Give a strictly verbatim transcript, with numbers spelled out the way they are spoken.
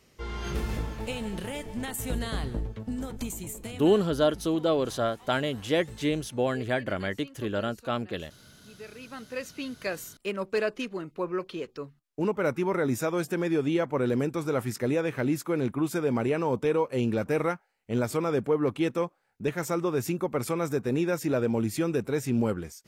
En Red Nacional, Notisistema. दोन हजार चौदा वर्सा ताणें जेट जेम्स बॉन्ड ह्या ड्रामॅटीक थ्रिलरांत काम केलें. Derriban tres fincas en operativo en Pueblo Quieto. Un operativo realizado este mediodía por elementos de la Fiscalía de Jalisco en el cruce de Mariano Otero e Inglaterra, en la zona de Pueblo Quieto, deja saldo de cinco personas detenidas y la demolición de tres inmuebles.